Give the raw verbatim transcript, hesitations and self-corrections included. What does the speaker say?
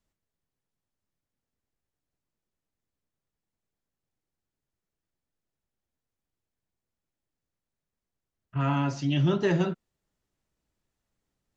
Ah, sim, é Hunter x Hunter.